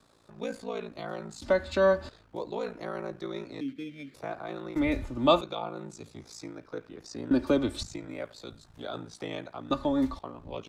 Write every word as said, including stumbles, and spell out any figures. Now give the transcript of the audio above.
With Lloyd and Aaron's Spectre, what Lloyd and Aaron are doing is Big Fat finally made it to the Mother Gardens. If you've seen the clip, you've seen the clip. If you've seen the episodes, you understand. I'm not going chronologically.